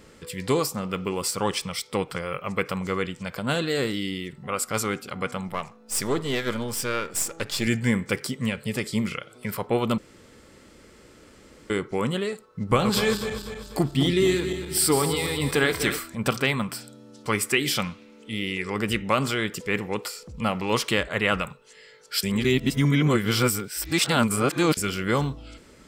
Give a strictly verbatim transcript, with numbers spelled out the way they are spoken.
видос, надо было срочно что-то об этом говорить на канале и рассказывать об этом вам. Сегодня я вернулся с очередным таким, нет, не таким же, инфоповодом. Вы поняли? Bungie купили Sony Interactive Entertainment, PlayStation, и логотип Bungie теперь вот на обложке рядом. Что не объясню, мы заживем.